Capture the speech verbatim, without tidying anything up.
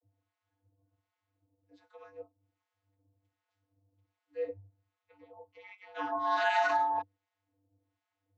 네, 잠깐만요. 네. 네, 오케이.